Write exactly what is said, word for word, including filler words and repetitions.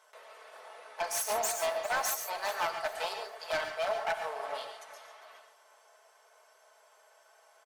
Els seus membres tenen el capell i el peu arrodonit.